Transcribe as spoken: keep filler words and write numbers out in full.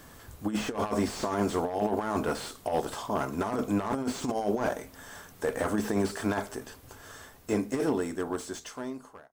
We show how these signs are all around us all the time, not, not in a small way, that everything is connected. In Italy, there was this train crash.